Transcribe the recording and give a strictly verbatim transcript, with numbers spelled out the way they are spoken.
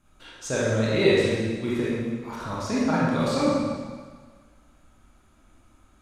seven or eight years, we think, I can't sing, I haven't got a song.